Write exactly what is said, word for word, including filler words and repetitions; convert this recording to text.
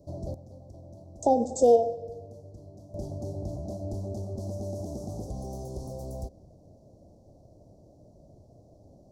सज्जे